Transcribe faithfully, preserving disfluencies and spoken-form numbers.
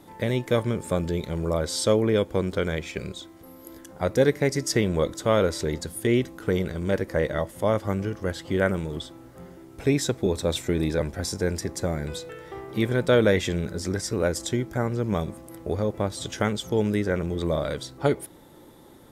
any government funding and relies solely upon donations. Our dedicated team work tirelessly to feed, clean and medicate our five hundred rescued animals. Please support us through these unprecedented times. Even a donation as little as two pounds a month will help us to transform these animals' lives. Hope